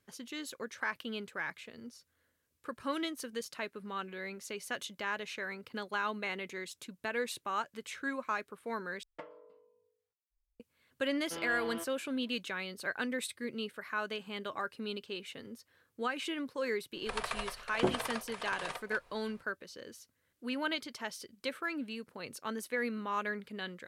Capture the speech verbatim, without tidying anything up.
messages or tracking interactions. Proponents of this type of monitoring say such data sharing can allow managers to better spot the true high performers. But in this era, when social media giants are under scrutiny for how they handle our communications, why should employers be able to use highly sensitive data for their own purposes? We wanted to test differing viewpoints on this very modern conundrum.